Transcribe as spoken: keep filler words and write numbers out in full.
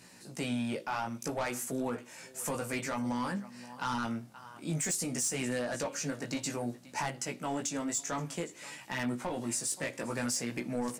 the um, the way forward for the V-Drum line. Um, interesting to see the adoption of the digital pad technology on this drum kit, and we probably suspect that we're going to see a bit more of